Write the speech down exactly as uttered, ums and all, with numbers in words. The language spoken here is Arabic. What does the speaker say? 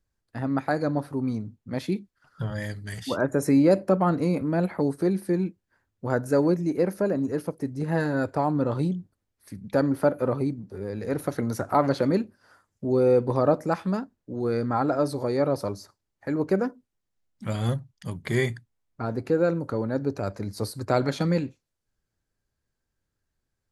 اهم حاجة مفرومين، ماشي. تمام ماشي. واساسيات طبعا ايه، ملح وفلفل. وهتزود لي قرفة لان القرفة بتديها طعم رهيب، في- بتعمل فرق رهيب آه، القرفة في المسقعة بشاميل. وبهارات لحمة ومعلقة صغيرة صلصة. حلو كده. اه اوكي. بعد كده المكونات بتاعت الصوص بتاع البشاميل.